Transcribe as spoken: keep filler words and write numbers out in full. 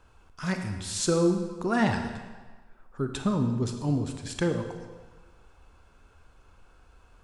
I am so glad. Her tone was almost hysterical.